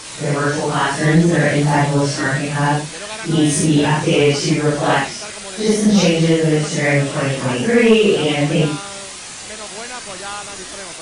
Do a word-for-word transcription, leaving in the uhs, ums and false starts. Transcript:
Their virtual classrooms that are inside Host Marketing Hub needs to be updated to reflect just some changes with Instagram twenty twenty-three, and I think